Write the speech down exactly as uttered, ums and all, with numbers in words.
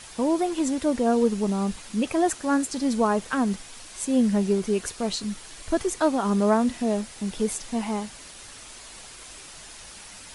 Holding his little girl with one arm, Nicholas glanced at his wife and, seeing her guilty expression, put his other arm around her and kissed her hair.